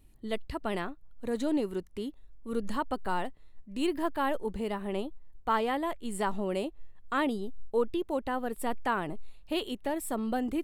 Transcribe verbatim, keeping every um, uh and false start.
लठ्ठपणा, रजोनिवृत्ती, वृद्धापकाळ, दीर्घकाळ उभे राहणे, पायाला इजा होणे आणि ओटीपोटावरचा ताण हे इतर संबंधित